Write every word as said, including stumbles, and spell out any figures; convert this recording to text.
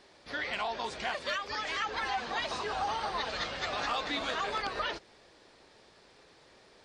And all those cats. I want, I want to rush you all. I'll be with you. I want to rush